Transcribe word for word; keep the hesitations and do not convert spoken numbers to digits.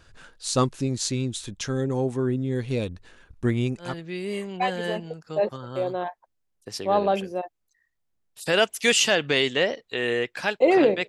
Something seems to turn over in your head, bringing up Kalbinden kopan. Teşekkür ederim. Vallahi güzel. Ferhat Göçer Bey'le e, Kalp Evet. Kalbe